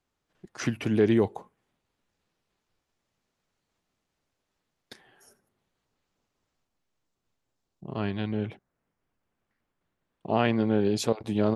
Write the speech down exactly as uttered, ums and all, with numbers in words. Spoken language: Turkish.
kültürleri yok. Aynen öyle. Aynen öyle. İnşallah dünyanın